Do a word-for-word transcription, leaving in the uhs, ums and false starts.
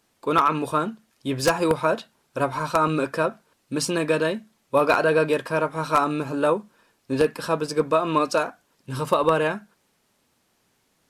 قناع مخان يبزح يوحد ربحها أم مكاب مسنا جداي واقع دقا غير كربحها أم محلو نذك خابز قبا أم مقطع نخف أباريا